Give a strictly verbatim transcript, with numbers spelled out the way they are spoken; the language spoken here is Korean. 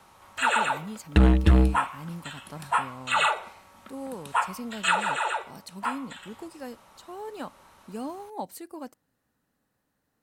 하고 많이 잡는 게 아닌 것 같더라고요. 또 제 생각에는 어, 저긴 물고기가 전혀 영 없을 것 같아요.